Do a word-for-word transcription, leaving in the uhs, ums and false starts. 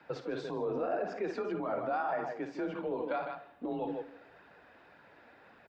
as pessoas, ah, esqueceu de guardar, esqueceu de colocar num local.